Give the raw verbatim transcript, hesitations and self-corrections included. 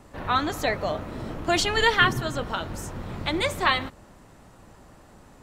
on the circle, pushing with the half swizzle pumps. And this time,